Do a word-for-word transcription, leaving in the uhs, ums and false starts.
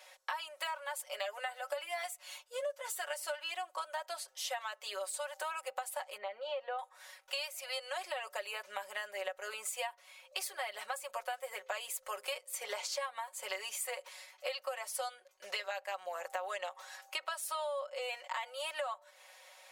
Hay internas en algunas localidades y en otras se resolvieron con datos llamativos, sobre todo lo que pasa en Anielo, que si bien no es la localidad más grande de la provincia, es una de las más importantes del país porque se la llama, se le dice, el corazón de vaca muerta. Bueno, ¿qué pasó en Anielo?